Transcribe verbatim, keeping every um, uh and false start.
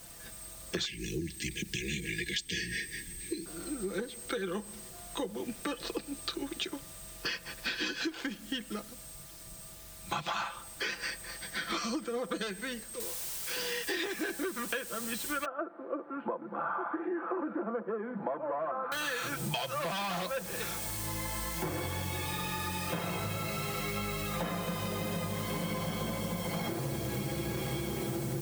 Es la última palabra de Gasté. La espero como un perdón tuyo. Fila. Mamá. Otra vez, hijo. Ven a mis brazos. Mamá. Otra vez. Mamá. Mamá. Otra vez.